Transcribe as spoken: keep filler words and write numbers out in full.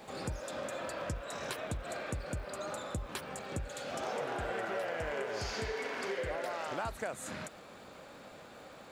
Velasquez.